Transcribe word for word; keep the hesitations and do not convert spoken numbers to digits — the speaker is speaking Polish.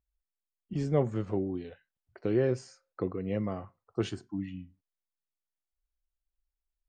I znów wywołuje. Kto jest, kogo nie ma, kto się spóźni.